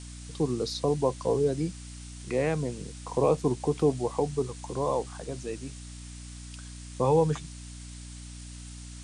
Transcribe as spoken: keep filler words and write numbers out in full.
الصلبة القوية دي جاية من قراءته الكتب وحب للقراءة وحاجات زي دي، فهو مش